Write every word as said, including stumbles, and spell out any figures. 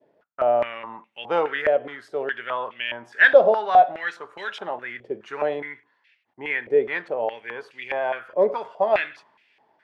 Um, although we have new story developments and a whole lot more. So fortunately, to join me and dig into all this, we have Uncle Hunt,